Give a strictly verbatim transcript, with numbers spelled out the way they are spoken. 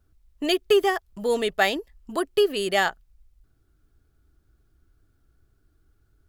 నిట్టిద భూమిపైన్ బుట్టి వీర